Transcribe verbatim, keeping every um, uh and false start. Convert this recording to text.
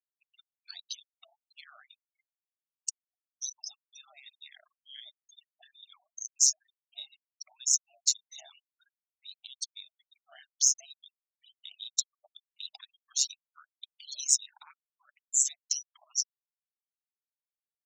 I keep on hearing he's a billionaire, right? And you know, it's this and listening to him, the interview with the grand statement, and he told me the hours he worked, he's an hour and fifteen plus.